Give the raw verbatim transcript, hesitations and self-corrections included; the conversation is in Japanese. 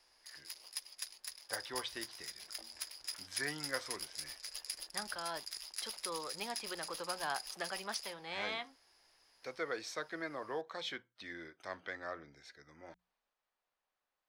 妥協して生きている。全員がそうですね。なんかちょっとネガティブな言葉がつながりましたよね。はい、例えば一作目の老歌手っていう短編があるんですけども、